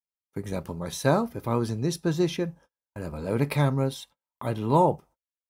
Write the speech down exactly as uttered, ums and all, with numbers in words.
For example, myself, if I was in this position, I'd have a load of cameras, I'd lob